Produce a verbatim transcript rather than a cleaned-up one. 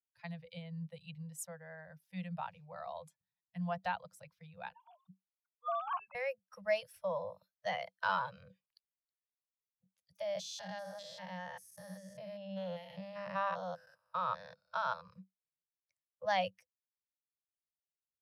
kind of in the eating disorder, food and body world and what that looks like for you at home. Very grateful that um the um um like